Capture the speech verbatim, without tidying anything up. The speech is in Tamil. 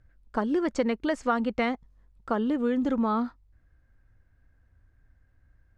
கல்லு வச்ச நெக்லஸ் வாங்கிட்டேன். கல்லு விழுந்துருமா?